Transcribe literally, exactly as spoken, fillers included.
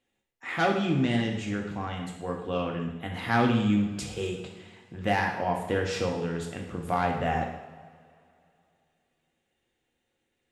How do you manage your client's workload and, and how do you take that off their shoulders and provide that